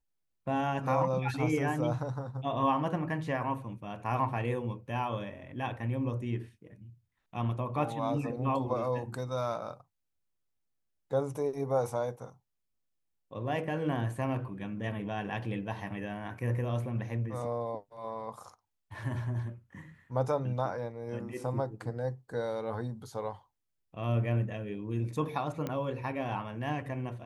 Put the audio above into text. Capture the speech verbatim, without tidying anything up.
لا فتعرف لا مش عليه يعني. حاسسها. اه هو عامة ما كانش يعرفهم، فتعرف عليهم وبتاع و... لا كان يوم لطيف يعني. اه ما توقعتش ان هم وعزموكوا يطلعوا بقى ولاد. وكده؟ كلت ايه بقى ساعتها؟ والله كلنا سمك وجمبري بقى، الاكل البحري ده انا كده كده اصلا بحب السمك. اخ. مثلا لا يعني وديت السمك فيه. هناك رهيب بصراحة. اه جامد قوي. والصبح اصلا اول حاجة عملناها كنا في